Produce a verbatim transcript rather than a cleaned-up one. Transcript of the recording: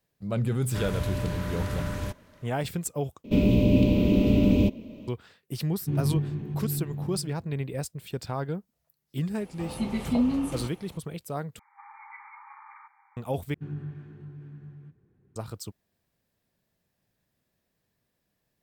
man gewöhnt sich ja natürlich dann irgendwie auch dran. Ja, ich find's auch so, ich muss, also kurz zu dem Kurs, wir hatten den die ersten vier Tage, inhaltlich top. Also wirklich, muss man echt sagen, auch wirklich Sache zu